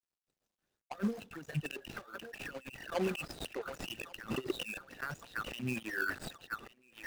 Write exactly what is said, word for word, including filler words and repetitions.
Arnold presented a chart showing how many stores he had counted in the past ten years.